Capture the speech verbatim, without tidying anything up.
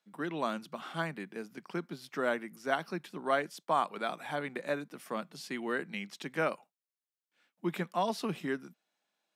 grid lines behind it as the clip is dragged exactly to the right spot without having to edit the front to see where it needs to go. We can also hear that